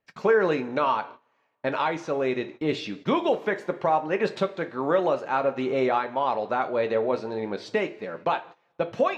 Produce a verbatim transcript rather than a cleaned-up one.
It's clearly not an isolated issue. Google fixed the problem. They just took the gorillas out of the A I model. That way there wasn't any mistake there. But the point